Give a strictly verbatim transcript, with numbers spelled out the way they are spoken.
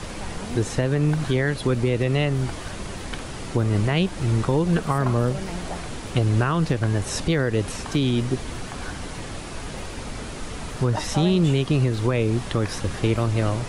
The seven years would be at an end when a knight in golden armor and mounted on a spirited steed was seen making his way towards the fatal hill.